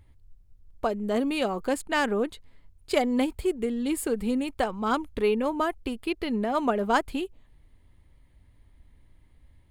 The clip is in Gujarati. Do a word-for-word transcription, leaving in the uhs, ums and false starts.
પંદરમી ઓગસ્ટના રોજ ચેન્નઈથી દિલ્હી સુધીની તમામ ટ્રેનોમાં ટિકિટ ન મળવાથી